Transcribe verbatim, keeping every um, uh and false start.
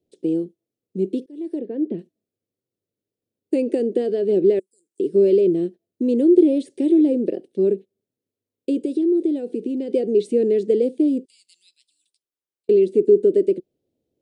Veo, me pica la garganta. Encantada de hablar contigo, Elena. Mi nombre es Caroline Bradford y te llamo de la oficina de admisiones del F I T de Nueva York, el Instituto de Tecnología.